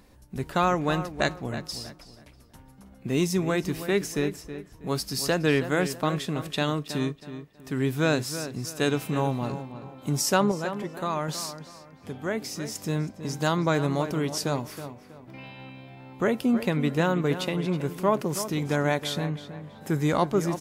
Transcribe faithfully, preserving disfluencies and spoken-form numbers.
The car went backwards. The easy way to fix it was to set the reverse function of channel two to reverse instead of normal. In some electric cars, the brake system is done by the motor itself. Braking can be done by changing the throttle stick direction to the opposite